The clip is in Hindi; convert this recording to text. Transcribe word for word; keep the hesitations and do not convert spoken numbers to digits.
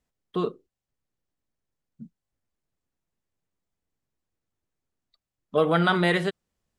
तो और वरना मेरे से